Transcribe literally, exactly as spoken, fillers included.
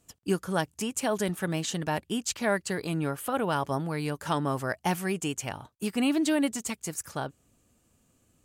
You'll collect detailed information about each character in your photo album where you'll comb over every detail. You can even join a detectives club.